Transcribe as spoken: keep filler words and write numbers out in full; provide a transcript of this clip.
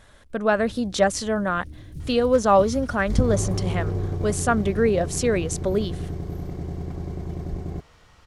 But whether he jested or not, Theo was always inclined to listen to him with some degree of serious belief.